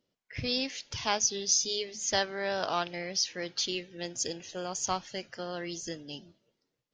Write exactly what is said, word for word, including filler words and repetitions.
Kreeft has received several honors for achievements in philosophical reasoning.